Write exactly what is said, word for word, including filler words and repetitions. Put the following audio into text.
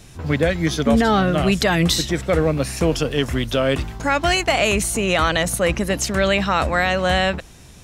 We don't use it often No, enough, we don't. But you've got to run the filter every day. Probably the A C, honestly, because it's really hot where I live.